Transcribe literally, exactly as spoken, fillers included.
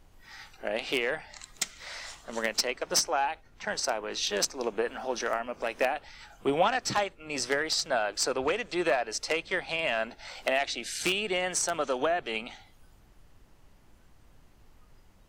right here. And we're going to take up the slack, turn sideways just a little bit and hold your arm up like that. We want to tighten these very snug. So the way to do that is take your hand and actually feed in some of the webbing